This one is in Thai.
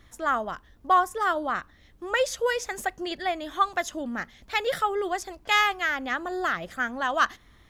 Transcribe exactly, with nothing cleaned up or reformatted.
เราอะบอสเราอะไม่ช่วยฉันสักนิดเลยในห้องประชุมอะแทนที่เขารู้ว่าฉันแก้งานเนี้ยมันหลายครั้งแล้วอะ